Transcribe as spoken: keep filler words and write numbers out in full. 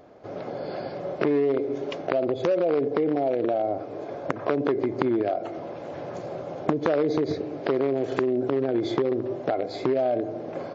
que cuando se habla del tema de la competitividad, muchas veces tenemos un, una visión parcial